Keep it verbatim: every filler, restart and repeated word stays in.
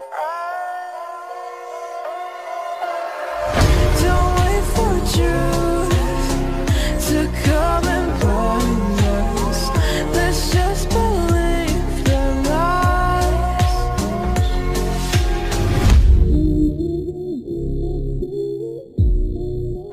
Don't wait for truth to come and find us. Let's just believe the lies.